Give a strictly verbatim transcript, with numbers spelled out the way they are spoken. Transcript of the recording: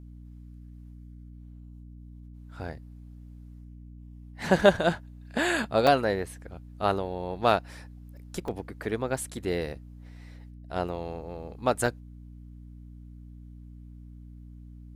はい。わかんないですか？あのーまあ、結構僕車が好きで、あのーまあ、ざっ